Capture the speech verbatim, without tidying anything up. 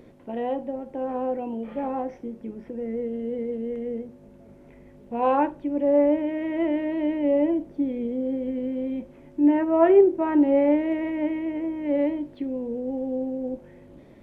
pred oltárom ugásniť ju svet. Pak ťu reći, ne volim pa neću,